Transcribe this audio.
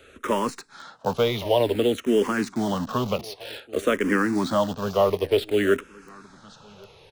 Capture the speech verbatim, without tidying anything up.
cost for phase one of the middle school, high school improvements. A second hearing was held with regard to the fiscal year